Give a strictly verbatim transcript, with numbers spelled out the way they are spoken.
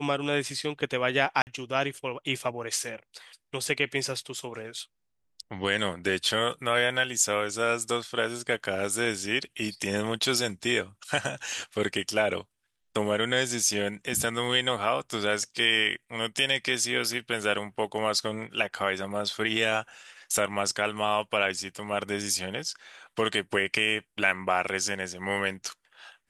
tomar una decisión que te vaya a ayudar y, fo- y favorecer. No sé qué piensas tú sobre eso. Bueno, de hecho, no había analizado esas dos frases que acabas de decir y tienen mucho sentido, porque claro, tomar una decisión estando muy enojado, tú sabes que uno tiene que sí o sí pensar un poco más con la cabeza más fría, estar más calmado para así tomar decisiones, porque puede que la embarres en ese momento.